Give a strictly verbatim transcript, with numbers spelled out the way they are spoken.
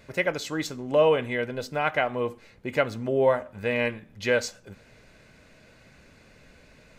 We take out the Cerise low in here, then this knockout move becomes more than just